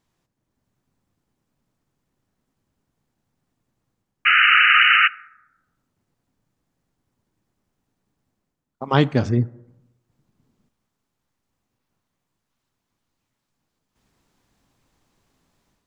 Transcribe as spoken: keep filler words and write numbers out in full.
Jamaica, sí.